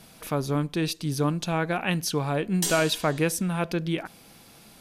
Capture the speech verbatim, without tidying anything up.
versäumte ich die Sonntage einzuhalten, da ich vergessen hatte, die